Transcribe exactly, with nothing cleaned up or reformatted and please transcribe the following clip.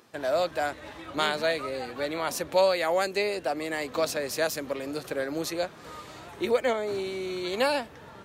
En la docta, más allá de que venimos a hacer pop y aguante, también hay cosas que se hacen por la industria de la música. Y bueno, y, y nada,